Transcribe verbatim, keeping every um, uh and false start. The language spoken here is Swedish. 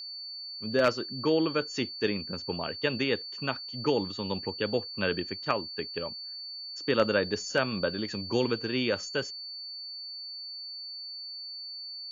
Det är alltså, golvet sitter inte ens på marken. Det är ett knackgolv som de plockar bort när det blir för kallt, tycker de. Spelade där i december. Det är liksom, golvet restes